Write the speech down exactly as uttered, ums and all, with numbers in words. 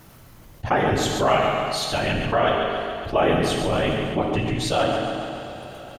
Pay and spray, stay and pray, play and sway, what did you say?